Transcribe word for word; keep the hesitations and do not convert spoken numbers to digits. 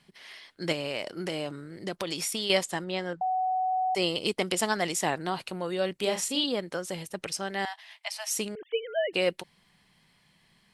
de, de, mm, de policías también. Sí, y te empiezan a analizar, ¿no? Es que movió el pie así, entonces esta persona, eso es signo de que